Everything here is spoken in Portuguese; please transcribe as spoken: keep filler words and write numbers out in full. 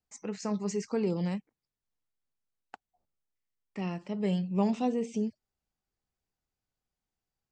essa profissão que você escolheu, né? Tá, tá bem. Vamos fazer sim.